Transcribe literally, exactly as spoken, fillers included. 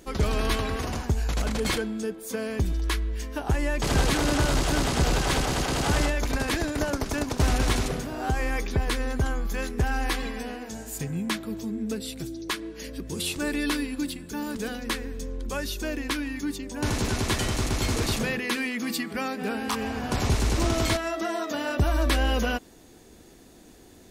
Anne cennet sen, ayakların altında, ayakların altında, ayakların altında. Senin kokun başka, boş ver Louis Gucci Prada, boş ver Louis Gucci Prada, boş ver Louis Gucci Prada.